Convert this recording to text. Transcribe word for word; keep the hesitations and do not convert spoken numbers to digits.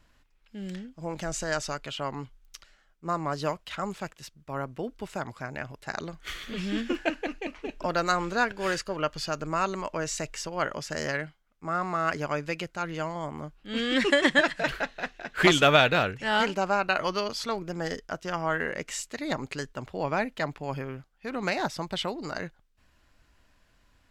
Mm. Hon kan säga saker som: mamma, jag kan faktiskt bara bo på femstjärniga hotell. Mm. Och den andra går i skola på Södermalm och är sex år och säger: mamma, jag är vegetarian. Mm. Skilda alltså, världar. Ja. Skilda världar. Och då slog det mig att jag har extremt liten påverkan på hur, hur de är som personer.